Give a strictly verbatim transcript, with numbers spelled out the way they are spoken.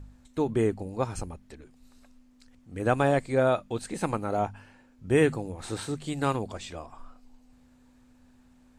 とベーコンが挟まってる。目玉焼きがお月様ならベーコンはすすきなのかしら。